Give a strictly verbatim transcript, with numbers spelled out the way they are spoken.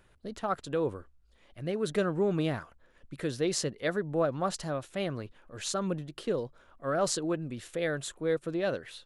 They talked it over, and they was going to rule me out, because they said every boy must have a family or somebody to kill, or else it wouldn't be fair and square for the others.